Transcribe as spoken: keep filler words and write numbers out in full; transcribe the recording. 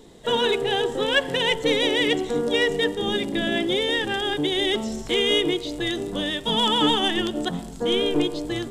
Только захотеть, если только не робеть, все мечты сбываются, все мечты